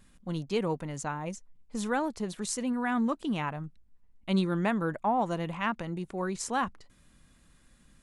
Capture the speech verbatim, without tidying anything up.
When he did open his eyes, his relatives were sitting around looking at him, and he remembered all that had happened before he slept.